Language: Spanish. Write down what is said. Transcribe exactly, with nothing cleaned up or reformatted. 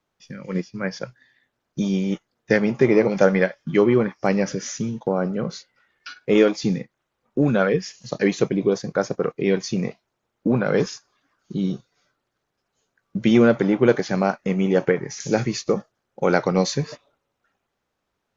Buenísima, buenísima esa. Y también te quería comentar, mira, yo vivo en España hace cinco años, he ido al cine una vez, o sea, he visto películas en casa, pero he ido al cine una vez y vi una película que se llama Emilia Pérez. ¿La has visto o la conoces?